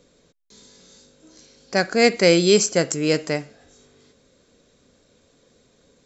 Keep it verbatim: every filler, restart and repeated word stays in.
так это и есть ответы